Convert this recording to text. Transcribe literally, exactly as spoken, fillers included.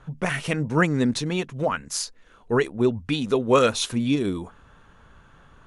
Back and bring them to me at once, or it will be the worse for you."